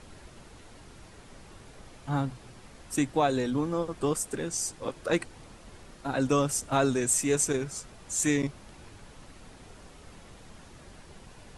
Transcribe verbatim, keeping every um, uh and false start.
Ah, sí, ¿cuál? ¿El uno, dos, tres? O- ay, al dos, al de sí, ese es. Sí.